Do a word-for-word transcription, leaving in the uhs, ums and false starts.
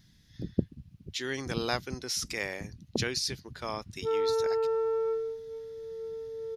During the Lavender Scare, Joseph McCarthy used the